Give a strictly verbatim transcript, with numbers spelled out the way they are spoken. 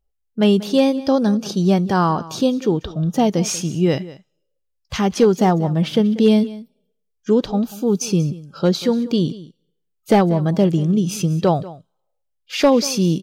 每天都能体验到天主同在的喜悦，他就在我们身边，如同父亲和兄弟，在我们的灵里行动。受洗